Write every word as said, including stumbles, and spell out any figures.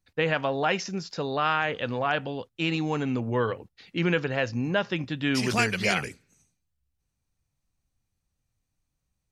They have a license to lie and libel anyone in the world, even if it has nothing to do she with their job. Immunity.